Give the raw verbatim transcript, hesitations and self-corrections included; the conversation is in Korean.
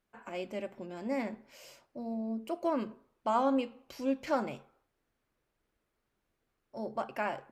아이들을 보면은 어, 조금 마음이 불편해. 어, 막, 그러니까